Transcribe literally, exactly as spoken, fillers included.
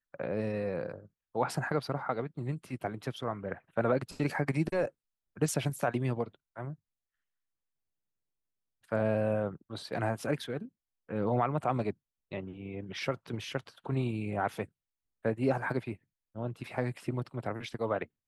آه، هو احسن حاجه بصراحه عجبتني ان انت اتعلمتيها بسرعه امبارح، فانا بقى جبت لك حاجه جديده لسه عشان تتعلميها برضه، فاهمه؟ فبصي انا هسالك سؤال. آه، هو معلومات عامه جدا، يعني مش شرط مش شرط تكوني عارفاه. فدي احلى حاجه فيها، هو انت في حاجات كتير ممكن ما تعرفيش تجاوب عليها.